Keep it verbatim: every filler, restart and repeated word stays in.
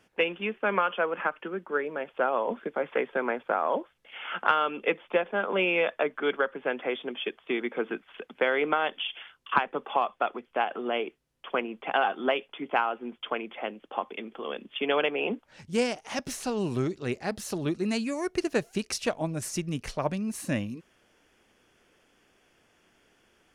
Thank you so much. I would have to agree myself, if I say so myself. Um, it's definitely a good representation of Shih Tzu because it's very much hyperpop, but with that late twenty uh, late two thousands, twenty tens pop influence. You know what I mean? Yeah, absolutely, absolutely. Now, you're a bit of a fixture on the Sydney clubbing scene.